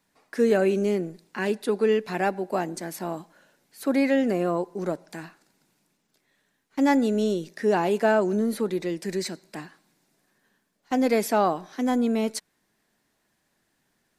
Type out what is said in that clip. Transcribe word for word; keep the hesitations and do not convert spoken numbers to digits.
그 여인은 아이 쪽을 바라보고 앉아서 소리를 내어 울었다. 하나님이 그 아이가 우는 소리를 들으셨다. 하늘에서 하나님의